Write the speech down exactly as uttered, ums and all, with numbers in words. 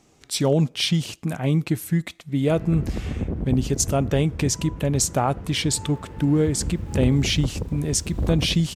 Abstraktionsschichten eingefügt werden. Wenn ich jetzt daran denke, es gibt eine statische Struktur, es gibt D E M-Schichten, es gibt dann Schichten,